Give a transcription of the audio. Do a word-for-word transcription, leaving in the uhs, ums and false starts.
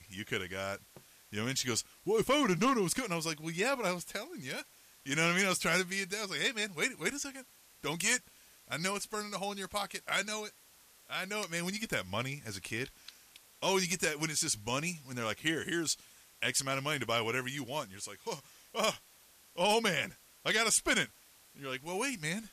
you could have got, you know, and she goes, well, if I would have known it was coming, I was like, well, yeah, but I was telling you. You know what I mean? I was trying to be a dad. I was like, hey, man, wait, wait a second. Don't get, I know it's burning a hole in your pocket. I know it. I know it, man. When you get that money as a kid, oh, you get that when it's just money, when they're like, here, here's X amount of money to buy whatever you want. And you're just like, oh, oh, oh man, I got to spin it. And you're like, well, wait, man.